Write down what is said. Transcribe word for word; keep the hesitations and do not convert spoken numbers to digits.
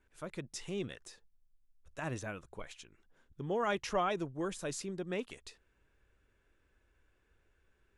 If I could tame it. But that is out of the question. The more I try, the worse I seem to make it.